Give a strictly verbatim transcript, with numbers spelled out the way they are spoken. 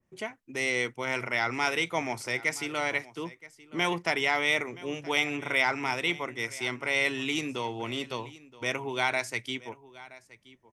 de pues el Real Madrid, como sé que sí lo eres tú. Me gustaría ver un buen Real Madrid porque siempre es lindo, bonito ver jugar a ese equipo.